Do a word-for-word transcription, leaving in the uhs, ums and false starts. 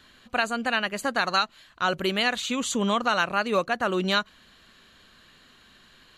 presentaran aquesta tarda el primer arxiu sonor de la ràdio a Catalunya